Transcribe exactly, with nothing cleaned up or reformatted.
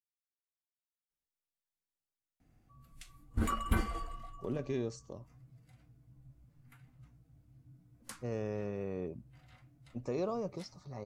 بقول لك ايه يا اسطى؟ إيه... انت ايه رايك يا اسطى في العيال